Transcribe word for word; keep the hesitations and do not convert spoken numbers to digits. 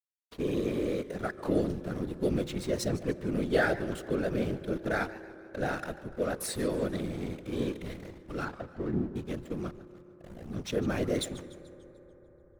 che raccontano di come ci sia sempre più noiato uno scollamento tra la popolazione e la politica, insomma, non c'è mai dai su.